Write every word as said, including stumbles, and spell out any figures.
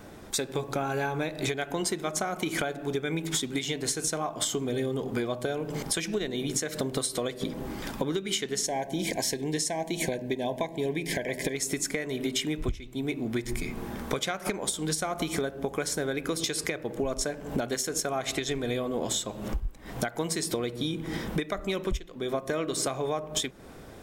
Předpokládáme, že na konci dvacátých let budeme mít přibližně deset celá osm milionů obyvatel, což bude nejvíce v tomto století. Období šedesátých a sedmdesátých let by naopak mělo být charakteristické největšími početními úbytky. Počátkem osmdesátých let poklesne velikost české populace na deset celá čtyři milionů osob. Na konci století by pak měl počet obyvatel dosahovat při